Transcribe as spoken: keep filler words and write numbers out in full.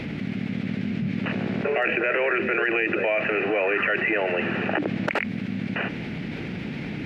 Archie, that order's been relayed to Boston as well, H R T only.